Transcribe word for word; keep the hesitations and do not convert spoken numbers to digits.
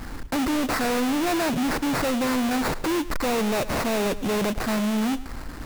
Indeed, Helen, you will not miss me so very much. Do go, let's say, at your upon me.